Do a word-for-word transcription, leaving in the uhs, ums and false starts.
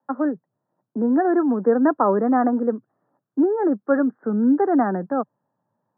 രാഹുൽ, നിങ്ങൾ ഒരു മുതിർന്ന പൗരനാണെങ്കിലും നിങ്ങൾ ഇപ്പോഴും സുന്ദരനാണ് കേട്ടോ.